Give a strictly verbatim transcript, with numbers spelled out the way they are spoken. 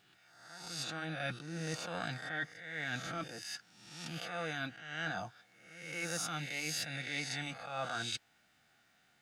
Joined by Blue Mitchell and Kirk Perry on trumpets, Gene Kelly on piano, Davis on bass, and the great Jimmy Cobb on